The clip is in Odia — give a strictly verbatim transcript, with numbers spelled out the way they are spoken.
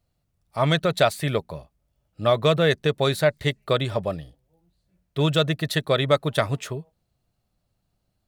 ଆମେ ତ ଚାଷୀଲୋକ, ନଗଦ ଏତେ ପଇସା ଠିକ୍ କରି ହବନି, ତୁ ଯଦି କିଛି କରିବାକୁ ଚାହୁଁଛୁ ।